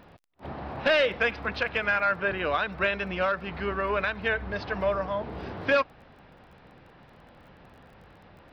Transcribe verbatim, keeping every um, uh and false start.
Hey, thanks for checking out our video. I'm Brandon the R V Guru, and I'm here at Mister Motorhome. Feel